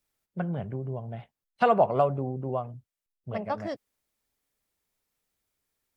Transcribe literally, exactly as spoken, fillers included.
มันเหมือนดูดวงไหมถ้าเราบอกเราดูดวงเหมืมัอนนกัก็นไหมคือ